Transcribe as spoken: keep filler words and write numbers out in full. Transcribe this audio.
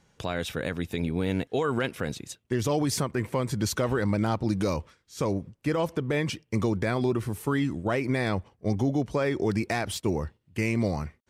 Pliers for everything you win, or Rent Frenzies. There's always something fun to discover in Monopoly Go. So get off the bench and go download it for free right now on Google Play or the App Store. Game on.